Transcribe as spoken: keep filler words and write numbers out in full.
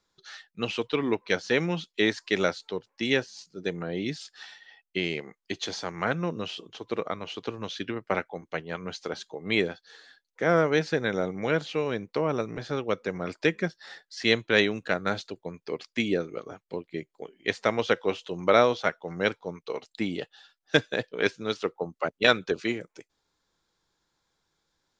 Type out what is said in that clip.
Nosotros lo que hacemos es que las tortillas de maíz eh, hechas a mano, nosotros, a nosotros nos sirve para acompañar nuestras comidas. Cada vez en el almuerzo, en todas las mesas guatemaltecas, siempre hay un canasto con tortillas, ¿verdad? Porque co- estamos acostumbrados a comer con tortilla. Es nuestro acompañante, fíjate.